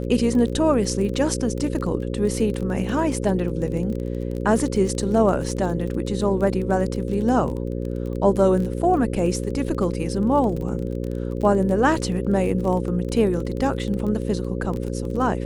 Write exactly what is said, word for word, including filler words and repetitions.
it is notoriously just as difficult to recede from a high standard of living as it is to lower a standard which is already relatively low, although in the former case the difficulty is a moral one, while in the latter it may involve a material deduction from the physical comforts of life.